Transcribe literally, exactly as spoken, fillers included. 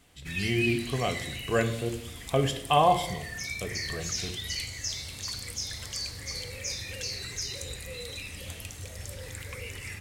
Newly promoted Brentford host Arsenal at the Brentford.